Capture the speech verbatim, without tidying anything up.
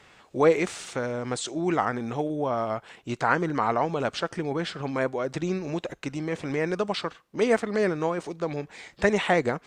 واقف آه، مسؤول عن ان هو يتعامل مع العملاء بشكل مباشر، هم يبقوا قادرين ومتاكدين مية في المية ان ده بشر، مية في المية لان هو واقف قدامهم. تاني حاجه